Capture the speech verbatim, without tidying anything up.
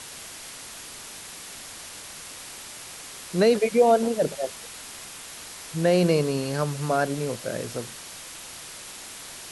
नहीं, video on नहीं करते हैं। नहीं नहीं नहीं, हम हमारी नहीं होता है ये सब।